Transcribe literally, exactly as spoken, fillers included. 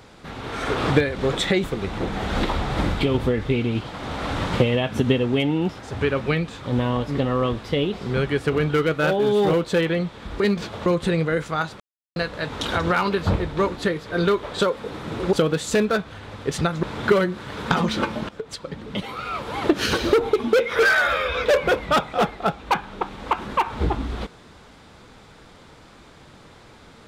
There, but chafely. Go for it, P D. Okay, that's a bit of wind. It's a bit of wind. And now it's gonna rotate. Look at the wind, look at that, oh. It's rotating. Wind rotating very fast. And at, at, around it, it rotates. And look, so so the center, it's not going out.